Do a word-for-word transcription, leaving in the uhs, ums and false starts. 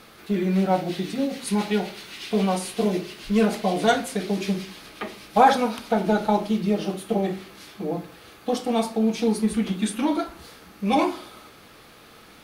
те или иные работы делал, посмотрел, что у нас строй не расползается. Это очень важно, когда колки держат строй. Вот. То, что у нас получилось, не судите строго, но